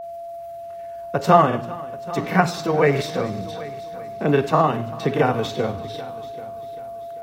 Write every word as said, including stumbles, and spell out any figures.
A time to cast away stones, and a time to gather stones.